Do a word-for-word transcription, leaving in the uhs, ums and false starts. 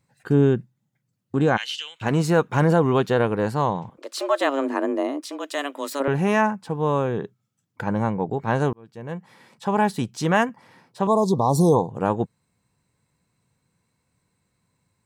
그 우리가 아시죠? 반의사 반의사 불벌죄라 그래서 그러니까 친고죄하고 좀 다른데 친고죄는 고소를 해야 처벌 가능한 거고 반의사 불벌죄는 처벌할 수 있지만 처벌하지 마세요라고